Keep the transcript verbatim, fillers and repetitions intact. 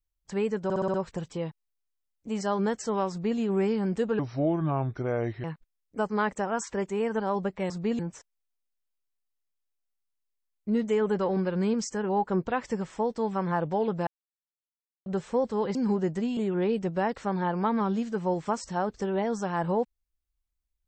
tweede do dochtertje. Die zal net zoals Billy Ray een dubbele voornaam krijgen. Dat maakte Astrid eerder al bekend. Nu deelde de onderneemster ook een prachtige foto van haar bolle buik. Op de foto is hoe de drie Ray de buik van haar mama liefdevol vasthoudt terwijl ze haar hoofd